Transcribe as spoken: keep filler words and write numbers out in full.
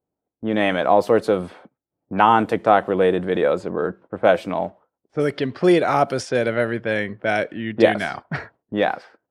you name it, all sorts of non-TikTok related videos that were professional. So the complete opposite of everything that you do yes. now. Yes.